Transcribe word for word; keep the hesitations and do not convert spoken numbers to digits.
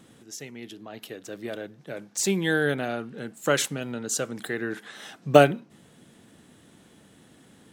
the same age as my kids. I've got a, a senior and a, a freshman and a seventh grader, but